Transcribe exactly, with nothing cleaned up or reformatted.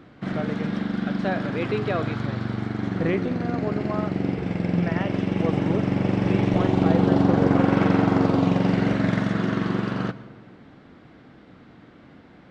इसका। लेकिन अच्छा रेटिंग क्या होगी इसमें? रेटिंग में मैं बोलूँगा match was good, three point five में इसको दूँगा।